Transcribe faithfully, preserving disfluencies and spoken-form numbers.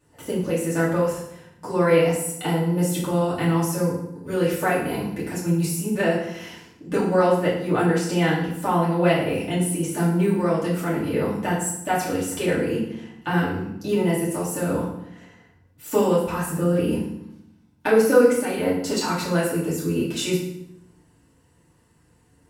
I think places are both glorious and mystical and also really frightening, because when you see the the world that you understand falling away and see some new world in front of you, that's that's really scary, um, even as it's also full of possibility. I was so excited to talk to Leslie this week. She's